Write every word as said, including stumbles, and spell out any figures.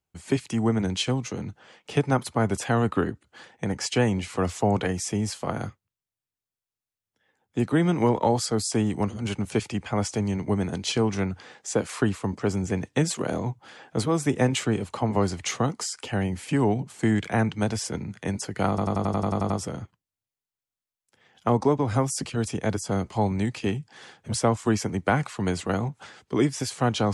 fifty women and children kidnapped by the terror group in exchange for a four-day ceasefire. The agreement will also see one hundred fifty Palestinian women and children set free from prisons in Israel, as well as the entry of convoys of trucks carrying fuel, food and medicine into Gaza. Our global health security editor Paul Nuki, himself recently back from Israel, believes this fragile